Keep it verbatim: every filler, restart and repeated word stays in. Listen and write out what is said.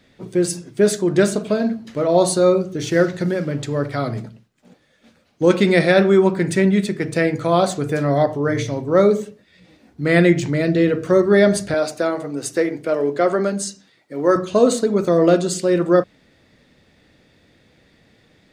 fiscal discipline, but also the shared commitment to our county. Looking ahead, we will continue to contain costs within our operational growth, manage mandated programs passed down from the state and federal governments, and work closely with our legislative representatives